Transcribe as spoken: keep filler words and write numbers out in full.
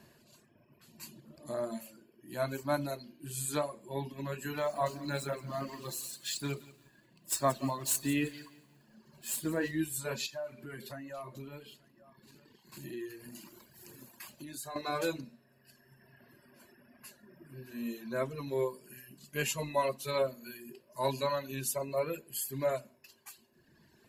Yani benden yüz-yüze olduğuna göre Aqil Nəzərov beni burada sıkıştırıp çıkartmak istəyir. Üstüme yüz-yüze şer böğten yağdırır. Ee, insanların e, ne bileyim o beş on manata e, aldanan insanları üstüme